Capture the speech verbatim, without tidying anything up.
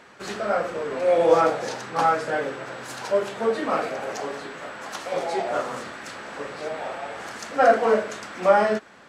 からそういうわって回してあげる。こっちこっち回してあげる。こっちこっちから回して。こっち。だからこれ前。